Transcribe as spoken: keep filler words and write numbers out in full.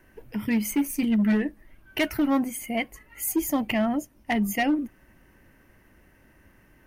Rue Cécile Bleu, quatre-vingt-dix-sept, six cent quinze à Dzaoudzi